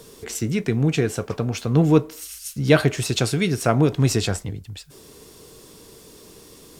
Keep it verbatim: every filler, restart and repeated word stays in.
сидит и мучается, потому что, ну вот, я хочу сейчас увидеться, а мы вот мы сейчас не видимся.